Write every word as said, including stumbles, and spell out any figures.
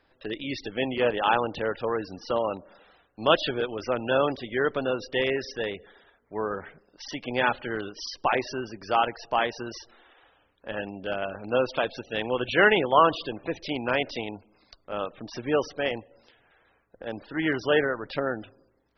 to the east of India, the island territories, and so on. Much of it was unknown to Europe in those days. They were seeking after spices, exotic spices, and, uh, and those types of things. Well, the journey launched in fifteen nineteen uh, from Seville, Spain, and three years later it returned.